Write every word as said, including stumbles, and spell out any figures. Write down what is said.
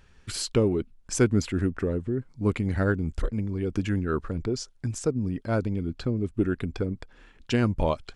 "Stow it," said Mister Hoopdriver, looking hard and threateningly at the junior apprentice, and suddenly adding in a tone of bitter contempt, "Jam pot."